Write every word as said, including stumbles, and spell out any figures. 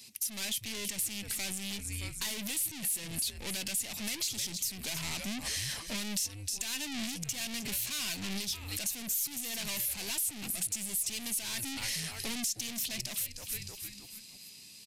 Zum Beispiel, dass sie quasi allwissend sind oder dass sie auch menschliche Züge haben. Und darin liegt ja eine Gefahr, nämlich, dass wir uns zu sehr darauf verlassen, was die Systeme sagen und denen vielleicht auch